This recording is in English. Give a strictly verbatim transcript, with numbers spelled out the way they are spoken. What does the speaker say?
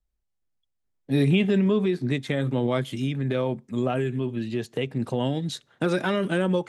He's in the movie. It's a good chance I'm gonna watch it, even though a lot of the movies are just taking clones. I was like, I don't, and I'm okay